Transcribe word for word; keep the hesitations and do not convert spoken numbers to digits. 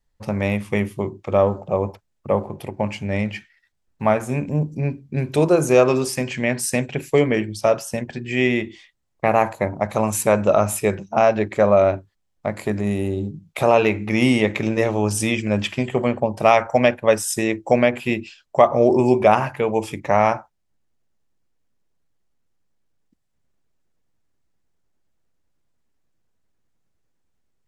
também foi, foi para outro, para outro continente. Mas em, em, em em todas elas o sentimento sempre foi o mesmo, sabe? Sempre de, caraca, aquela ansiedade, ansiedade, aquela, aquele, aquela alegria, aquele nervosismo, né? De quem que eu vou encontrar, como é que vai ser, como é que, qual, o lugar que eu vou ficar.